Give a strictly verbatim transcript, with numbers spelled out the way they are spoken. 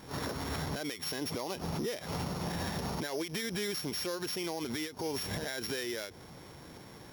That makes sense, don't it? Yeah. Now we do do some servicing on the vehicles as they uh,